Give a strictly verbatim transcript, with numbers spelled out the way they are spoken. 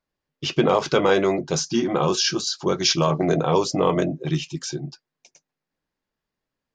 Ich bin auch der Meinung, dass die im Ausschuss vorgeschlagenen Ausnahmen richtig sind.